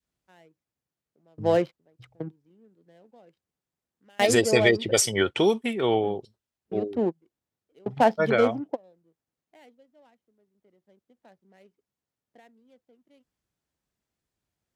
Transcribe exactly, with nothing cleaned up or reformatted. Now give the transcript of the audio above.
Faz, uma Hum. voz que vai te conduzindo, né, eu gosto. Mas aí Mas você eu vê, tipo ainda assim, YouTube ou ou YouTube. Eu hum, faço de vez legal. em quando. É, às vezes eu acho umas interessantes e faço, mas pra mim é sempre